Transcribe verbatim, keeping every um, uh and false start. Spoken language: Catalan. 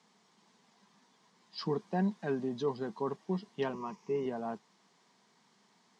Surten el dijous de Corpus i al matí i a la